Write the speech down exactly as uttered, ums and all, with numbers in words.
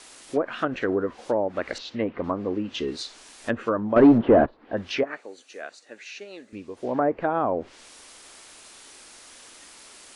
What hunter would have crawled like a snake among the leeches, and for a muddy jest, a jackal's jest, have shamed me before my cow?